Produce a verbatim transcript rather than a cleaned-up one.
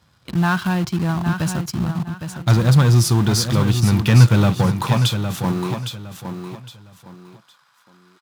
nachhaltiger und besser zu machen. Also erstmal ist es so, dass, glaube ich, ein genereller Boykott von